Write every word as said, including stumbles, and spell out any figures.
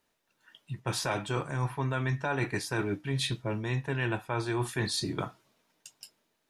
Il passaggio è un fondamentale che serve principalmente nella fase offensiva.